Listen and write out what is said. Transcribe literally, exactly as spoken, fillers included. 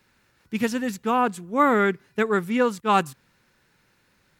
Because it is God's word that reveals God's